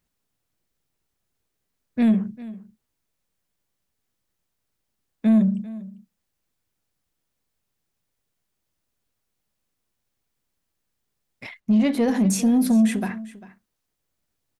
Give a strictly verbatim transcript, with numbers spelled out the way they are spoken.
嗯嗯嗯嗯你是觉得很轻松是吧？